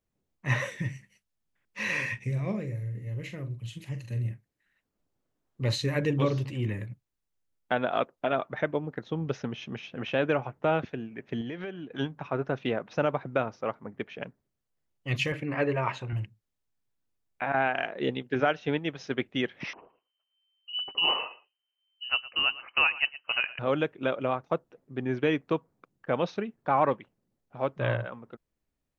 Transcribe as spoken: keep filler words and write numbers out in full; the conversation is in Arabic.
هي اه يا يا باشا، ام كلثوم في حته تانية. بس ادل برضو بص، تقيله يعني. انا انا بحب ام كلثوم، بس مش مش مش قادر احطها في ال... في الليفل اللي انت حاططها فيها، بس انا بحبها الصراحه، ما اكدبش يعني. يعني شايف ان ادل احسن منها؟ آه يعني بتزعلش مني بس بكتير. هقول لك، لو لو هتحط بالنسبه لي التوب كمصري كعربي، هحط اه. آه، ام كلثوم.